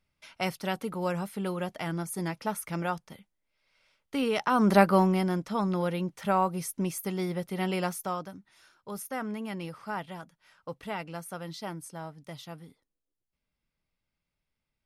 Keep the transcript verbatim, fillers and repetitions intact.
efter att igår ha förlorat en av sina klasskamrater. Det är andra gången en tonåring tragiskt mister livet i den lilla staden och stämningen är skärrad och präglas av en känsla av déjà vu.